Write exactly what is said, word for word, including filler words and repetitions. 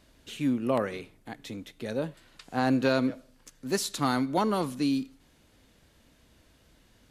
Hugh Laurie acting together, and um, yep. this time one of the